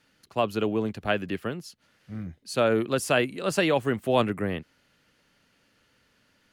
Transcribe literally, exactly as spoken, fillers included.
clubs that are willing to pay the difference. Mm. So let's say let's say you offer him four hundred grand.